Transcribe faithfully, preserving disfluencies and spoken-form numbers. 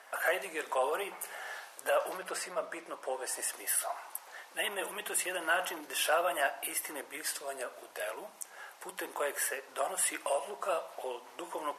Heidegger govori da umjetnost ima bitno povijesni smisao. Naime, umjetnost je jedan način dešavanja istine bivstvovanja u delu, putem kojeg se donosi odluka o duhovnom